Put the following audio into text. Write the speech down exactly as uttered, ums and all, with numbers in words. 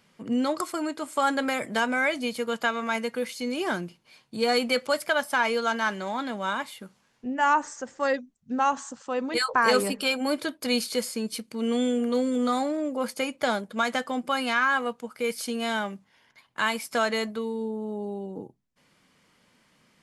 Nunca fui muito fã da, Mer da Meredith, eu gostava mais da Christine Young. E aí, depois que ela saiu lá na nona, eu acho, Nossa, foi, nossa, foi muito eu, eu paia. fiquei muito triste, assim, tipo, não, não, não gostei tanto, mas acompanhava porque tinha a história do